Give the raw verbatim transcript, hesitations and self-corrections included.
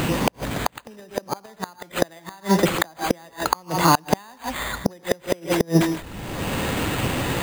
you know, some other topics that I haven't discussed yet on the podcast, which is